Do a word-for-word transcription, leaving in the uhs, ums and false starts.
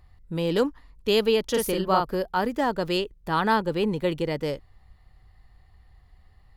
மேலும், தேவையற்ற செல்வாக்கு அரிதாகவே தானாகவே நிகழ்கிறது.